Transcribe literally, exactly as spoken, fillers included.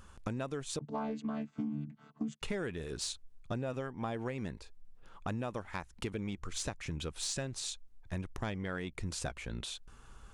Another supplies my food, whose care it is. Another my raiment. Another hath given me perceptions of sense and primary conceptions.